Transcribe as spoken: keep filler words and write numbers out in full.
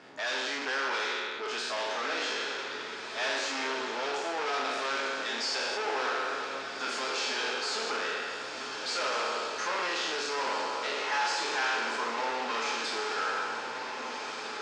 As you bear weight, which is called pronation. As you roll forward on the foot and step forward, the foot should supinate. So, pronation is normal. It has to happen for normal motion to occur.